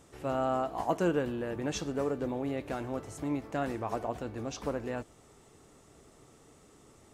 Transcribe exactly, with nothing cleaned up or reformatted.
فعطر اللي بينشط الدورة الدموية كان هو تصميمي الثاني بعد عطر دمشق ورد لياس.